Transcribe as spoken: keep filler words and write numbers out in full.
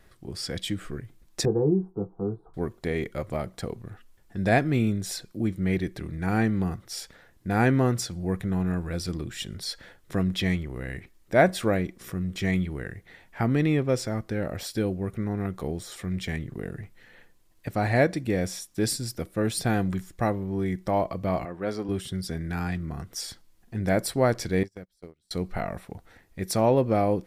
will set you free. Today's the first workday of October, and that means we've made it through nine months. Nine months of working on our resolutions from January. That's right, from January. How many of us out there are still working on our goals from January? If I had to guess, this is the first time we've probably thought about our resolutions in nine months. And that's why today's episode is so powerful. It's all about